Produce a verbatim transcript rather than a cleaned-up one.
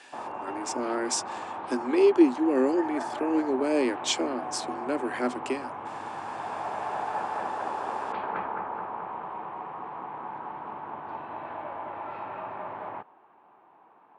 Money flowers, and maybe you are only throwing away a chance you'll never have again.